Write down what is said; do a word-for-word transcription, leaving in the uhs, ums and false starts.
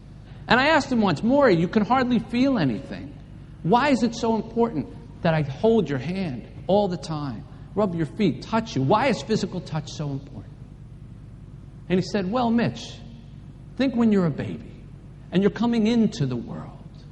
And I asked him once, Maury, you can hardly feel anything. Why is it so important that I hold your hand all the time, rub your feet, touch you? Why is physical touch so important? And he said, well, Mitch, think when you're a baby and you're coming into the world.